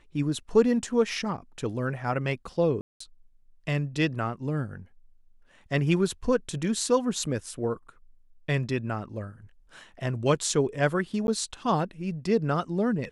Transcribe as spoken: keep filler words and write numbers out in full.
he was put into a shop to learn how to make clothes, and did not learn. And he was put to do silversmith's work, and did not learn. And whatsoever he was taught, he did not learn it.